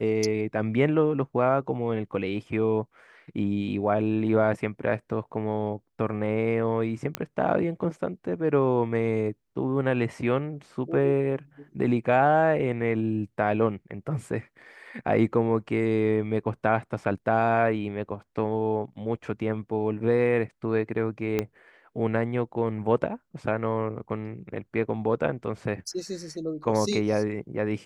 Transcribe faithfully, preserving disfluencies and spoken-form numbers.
eh, también lo, lo jugaba como en el colegio y igual iba siempre a estos como torneos y siempre estaba bien constante, pero me tuve una lesión súper delicada en el talón, entonces ahí como que me costaba hasta saltar y me costó mucho tiempo volver, estuve creo que un año con bota, o sea, no con el pie con bota, entonces Sí, sí, sí, sí, lo ubico. como Sí, que ya, di- ya dije,